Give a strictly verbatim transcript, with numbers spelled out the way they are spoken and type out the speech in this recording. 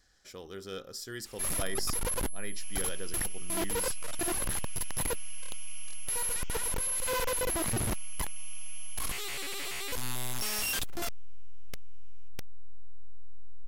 There's a, a series called Vice on H B O that does a couple news.